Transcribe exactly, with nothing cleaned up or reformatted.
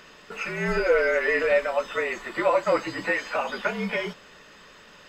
tyve et eller andet åndssvagt. Det var også noget digitalt skrammel. Sådan en kan I.